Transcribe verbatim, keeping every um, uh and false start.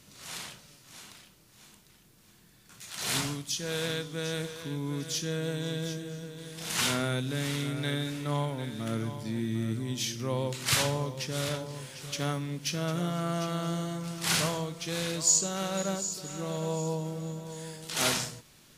کوچه به کوچه نعلین نامردیش را پا کرد کم کم تا که سرت را از